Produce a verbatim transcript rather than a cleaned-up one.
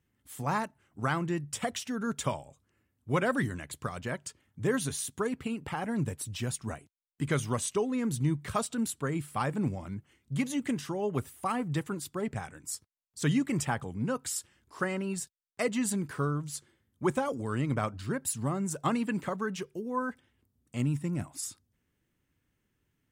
Flat, rounded, textured, or tall. Whatever your next project, there's a spray paint pattern that's just right. Because Rust-Oleum's new Custom Spray five in one gives you control with five different spray patterns. So you can tackle nooks, crannies, edges, and curves without worrying about drips, runs, uneven coverage, or anything else.